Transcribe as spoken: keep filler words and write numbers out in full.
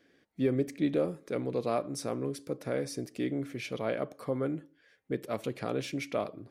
Wir Mitglieder der Moderaten Sammlungspartei sind gegen Fischereiabkommen mit afrikanischen Staaten.